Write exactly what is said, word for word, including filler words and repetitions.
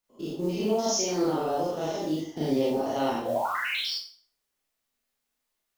I continua sent un navegador preferit en llengua catalana.